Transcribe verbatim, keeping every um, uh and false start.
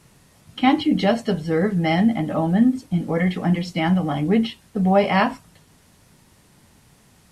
"Can't you just observe men and omens in order to understand the language?" the boy asked.